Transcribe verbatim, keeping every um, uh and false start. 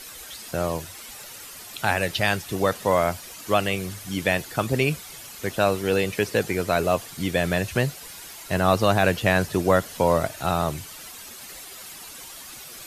So I had a chance to work for a running event company, which I was really interested because I love event management. And I also had a chance to work for um,